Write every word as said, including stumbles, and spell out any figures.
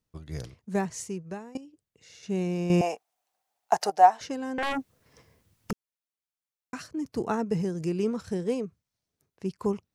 מגיע לו. והסיבה היא שהתודעה שלנו היא כך נטועה בהרגלים אחרים, והיא כל